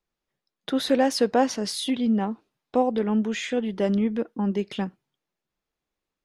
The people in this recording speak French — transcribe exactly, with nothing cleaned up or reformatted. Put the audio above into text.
Tout cela se passe à Sulina, port de l'embouchure du Danube en déclin.